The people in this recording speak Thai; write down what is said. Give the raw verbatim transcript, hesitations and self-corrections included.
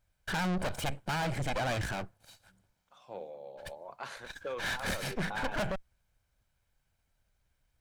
ข้ามกับทิศใต้คือทิศอะไรครับโหตรงข้ามกับทิศใต้